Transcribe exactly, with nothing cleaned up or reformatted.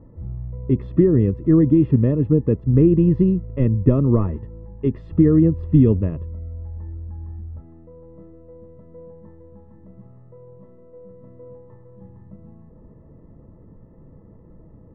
Experience irrigation management that's made easy and done right. Experience FieldNet.